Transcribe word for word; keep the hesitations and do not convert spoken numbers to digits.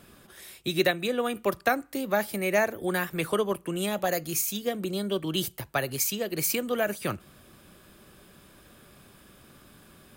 Y que también lo más importante, va a generar una mejor oportunidad para que sigan viniendo turistas, para que siga creciendo la región.